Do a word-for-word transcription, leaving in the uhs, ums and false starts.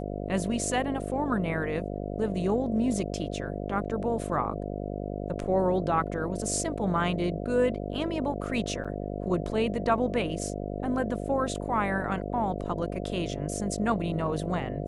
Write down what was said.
As we said in a former narrative, lived the old music teacher, Doctor Bullfrog. The poor old doctor was a simple-minded, good, amiable creature who had played the double bass and led the forest choir on all public occasions since nobody knows when.